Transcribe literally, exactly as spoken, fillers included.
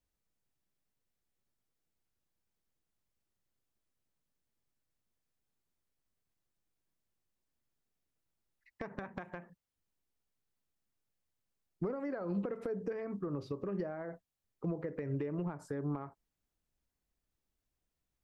Bueno, mira, un perfecto ejemplo, nosotros ya como que tendemos a ser más